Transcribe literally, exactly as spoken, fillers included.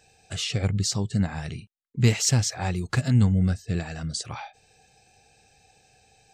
الشعر بصوت عالي، بإحساس عالي، وكأنه ممثل على مسرح.